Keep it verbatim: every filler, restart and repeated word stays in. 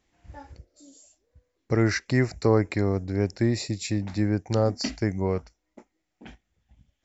прыжки в токио две тысячи девятнадцатый год